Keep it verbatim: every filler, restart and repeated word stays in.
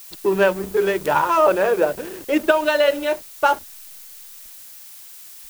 Isso não é muito legal, né, velho? Então, galerinha, tá